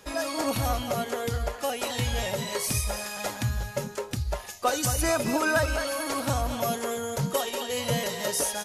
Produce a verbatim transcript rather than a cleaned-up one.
कैसे भूलैलू हमर